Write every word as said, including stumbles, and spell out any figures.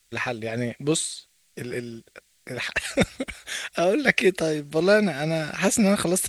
الحل يعني بص ال ال الح... اقول لك ايه؟ طيب والله انا انا حاسس ان انا خلصت